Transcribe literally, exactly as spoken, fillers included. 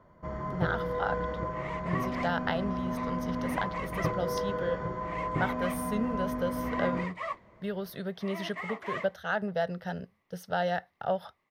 nachfragt und sich da einliest und sich das anschaut, ist das plausibel? Macht das Sinn, dass das ähm, Virus über chinesische Produkte übertragen werden kann? Das war ja auch